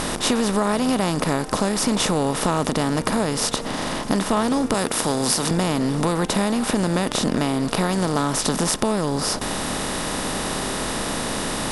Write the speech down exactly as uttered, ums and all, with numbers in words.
She was riding at anchor close inshore farther down the coast, and final boatfuls of men were returning from the merchantman carrying the last of the spoils.